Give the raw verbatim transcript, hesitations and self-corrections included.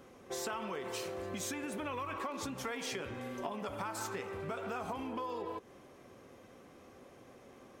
Sandwich. You see, there's been a lot of concentration on the pasty, but the humble